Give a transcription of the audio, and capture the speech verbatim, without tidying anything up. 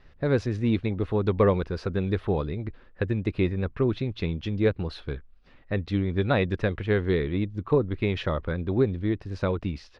ever since the evening before the barometer suddenly falling had indicated an approaching change in the atmosphere, and during the night the temperature varied, the cold became sharper, and the wind veered to the southeast.